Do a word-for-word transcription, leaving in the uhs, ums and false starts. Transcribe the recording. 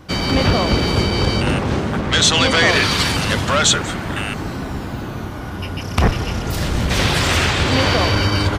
Missile. Missile evaded. Impressive.